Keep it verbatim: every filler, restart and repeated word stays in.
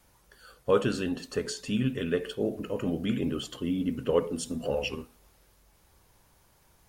Heute sind Textil-, Elektro- und Automobilindustrie die bedeutendsten Branchen.